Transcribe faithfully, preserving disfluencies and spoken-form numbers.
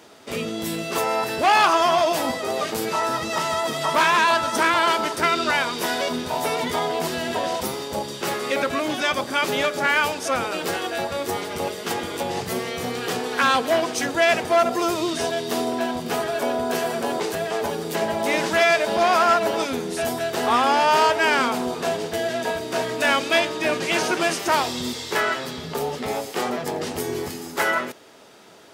Whoa! By the time you turn around, if the blues ever come to your town, son, I want you ready for the blues. Get ready for the blues. Oh, now, now make them instruments talk.